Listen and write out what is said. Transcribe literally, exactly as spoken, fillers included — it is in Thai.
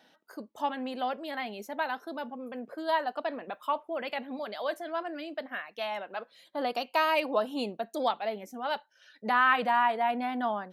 คือพอมันมีรถมีอะไรอย่างงี้ใช่ป่ะแล้วคือมันพอมันเป็นเพื่อนแล้วก็เป็นเหมือนแบบครอบครัวด้วยกันทั้งหมดเนี่ยโอ๊ยฉันว่ามันไม่มีปัญหาแกแบบแบบอะไรใกล้ๆหัวหินประจวบอะไรอย่างเงี้ยฉันว่าแบบได้ๆๆแน่นอน